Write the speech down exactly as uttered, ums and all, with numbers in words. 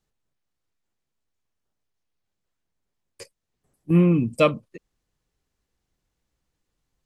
امم طب